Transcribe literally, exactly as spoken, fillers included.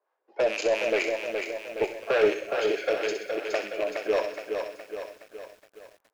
Depends on me, but pray as it depends on God.